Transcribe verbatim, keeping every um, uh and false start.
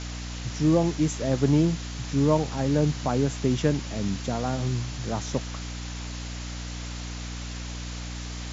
Jurong East Avenue, Jurong Island Fire Station and Jalan Rasok.